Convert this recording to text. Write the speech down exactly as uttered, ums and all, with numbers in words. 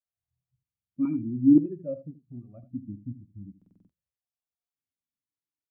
Finally, we made adjustments to elected district attorney.